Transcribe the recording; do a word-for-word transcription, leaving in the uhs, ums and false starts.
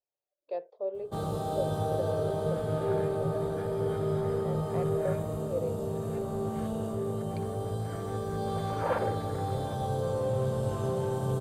Catholics consider baptism an act of heresy.